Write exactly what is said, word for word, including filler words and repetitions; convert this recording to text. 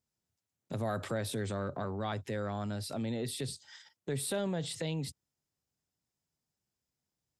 of our oppressors are are right there on us. I mean, it's just, there's so much things